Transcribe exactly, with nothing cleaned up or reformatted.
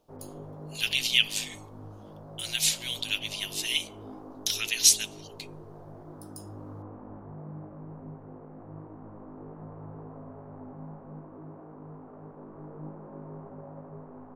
La rivière Vue, un affluent de la rivière Veille, traverse la bourg.